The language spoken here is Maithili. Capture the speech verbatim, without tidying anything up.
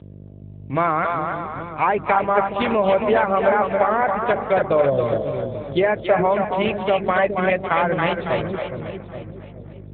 माँ आई कामाक्षी महोदया हमरा पाँच चक्कर दौड़ किया तो हम ठीक से पाँच में ठाढ़ नहीं छै।